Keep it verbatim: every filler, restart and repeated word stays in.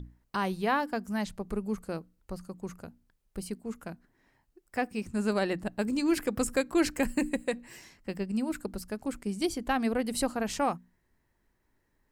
А я, как знаешь, попрыгушка, поскакушка, посекушка, как их называли-то? Огневушка, поскакушка. Как огневушка, поскакушка. И здесь, и там, и вроде все хорошо.